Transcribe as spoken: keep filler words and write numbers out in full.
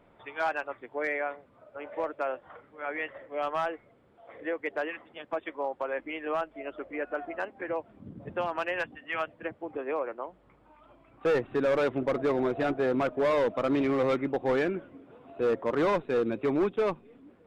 Se gana, no se juegan, no importa si juega bien, si juega mal. Creo que Talleres tenía espacio como para definirlo antes y no sufría hasta el final, pero de todas maneras se llevan tres puntos de oro, ¿no? Sí, sí, la verdad que fue un partido, como decía antes, mal jugado. Para mí ninguno de los dos equipos jugó bien. Se corrió, se metió mucho,